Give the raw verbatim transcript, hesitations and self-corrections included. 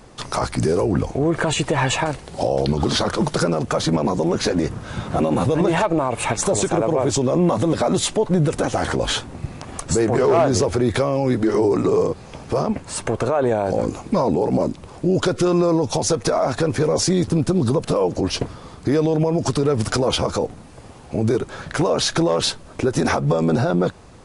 تلقاها كي دايره ولا. والكاشي تاعها شحال؟ او ما نقولكش قلت لك انا الكاشي ما نهضرلكش عليه، انا نهضر لك. انا حاب نعرف شحال ستاسيك البروفيسيونال، نهضر لك على السبوت اللي درته تاع الكلاش. يبيعوه لي زافريكان ويبيعوه فاهم؟ سبوت غالي هذا. لا نورمال، وكانت الكونسيبت تاعها كان في راسي تمتم غضبتها وكلشي. هي نورمالمون كنت رافد كلاش هكا وندير كلاش كلاش ثلاثين حبه منها ما